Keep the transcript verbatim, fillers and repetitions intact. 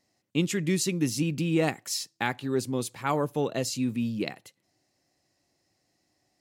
Introducing the Z D X, Acura's most powerful S U V yet.